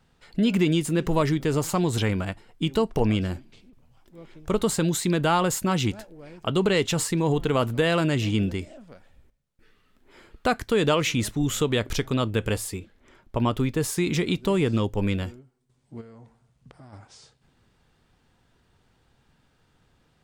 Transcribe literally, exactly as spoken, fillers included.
Nikdy nic nepovažujte za samozřejmé, i to pomine. Proto se musíme dále snažit a dobré časy mohou trvat déle než jindy. Tak to je další způsob, jak překonat depresi. Pamatujte si, že i to jednou pomine.